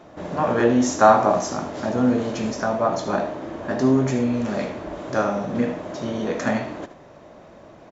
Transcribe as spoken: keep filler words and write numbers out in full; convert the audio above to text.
not really Starbucks lah, I don't really drink Starbucks, but I do drink like the milk tea that kind.